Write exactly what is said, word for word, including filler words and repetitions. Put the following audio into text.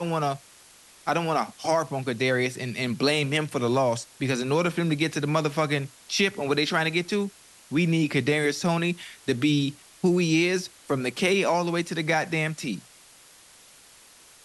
don't want to I don't want to harp on Kadarius and, and blame him for the loss, because in order for him to get to the motherfucking chip and what they're trying to get to, we need Kadarius Toney to be who he is from the K all the way to the goddamn T.